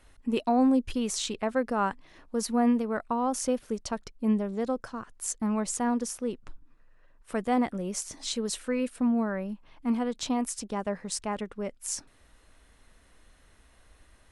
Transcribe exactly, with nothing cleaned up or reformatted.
The only peace she ever got was when they were all safely tucked in their little cots and were sound asleep. For then, at least, she was free from worry and had a chance to gather her scattered wits.